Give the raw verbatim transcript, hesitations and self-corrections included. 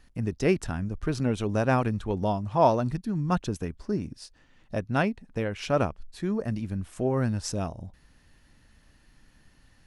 In the daytime, the prisoners are let out into a long hall and can do much as they please. At night, they are shut up, two and even four in a cell.